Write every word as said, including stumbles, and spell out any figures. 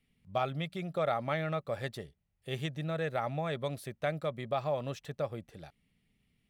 ବାଲ୍ମୀକିଙ୍କ ରାମାୟଣ କହେ ଯେ ଏହି ଦିନରେ ରାମ ଏବଂ ସୀତାଙ୍କ ବିବାହ ଅନୁଷ୍ଠିତ ହୋଇଥିଲା ।